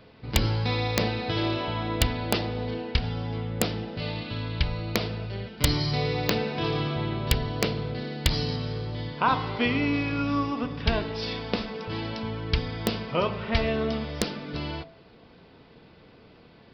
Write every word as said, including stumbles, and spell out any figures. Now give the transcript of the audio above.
I feel the touch of hands